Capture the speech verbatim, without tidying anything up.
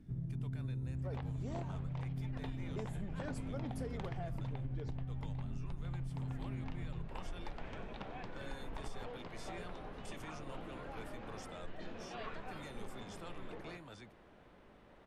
και το έκανε net like, yeah. Εκεί τελείωσε. Just, let me tell you what happened when you just... Το κόμμα. Ζουν βέβαια οι ψηφοφόροι, οι οποίοι αλλοπρόσαλοι ε, και σε απελπισία ψηφίζουν όποιον βρεθεί μπροστά τους. Και βγαίνει ο Φίλης τώρα να κλαίει μαζί.